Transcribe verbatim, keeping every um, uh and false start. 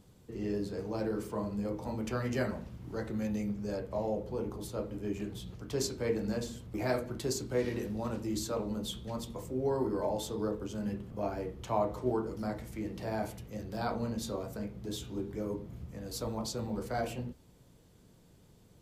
is a letter from the Oklahoma Attorney General recommending that all political subdivisions participate in this. We have participated in one of these settlements once before. We were also represented by Todd Court of McAfee and Taft in that one, and so I think this would go in a somewhat similar fashion.